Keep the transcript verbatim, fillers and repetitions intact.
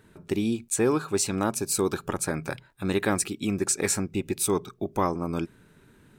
три целых восемнадцать сотых процента. Американский индекс эс энд пи пятьсот упал на ноль